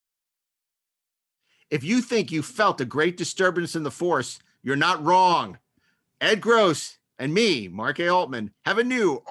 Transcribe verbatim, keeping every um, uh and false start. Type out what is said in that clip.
If you think you felt a great disturbance in the force, you're not wrong. Ed Gross and me, Mark A. Altman, have a new